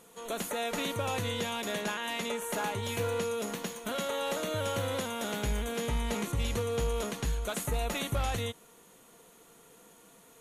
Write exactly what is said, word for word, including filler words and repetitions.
Cause everybody on the line is Sairo. Mm, Skibo. Cause everybody